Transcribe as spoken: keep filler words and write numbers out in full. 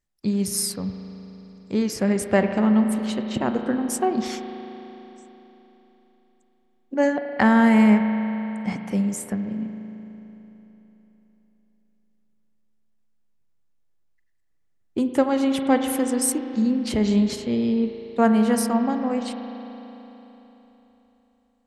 Isso. Isso, eu espero que ela não fique chateada por não sair. Né? Ah, é. É, tem isso também, né? Então a gente pode fazer o seguinte, a gente planeja só uma noite.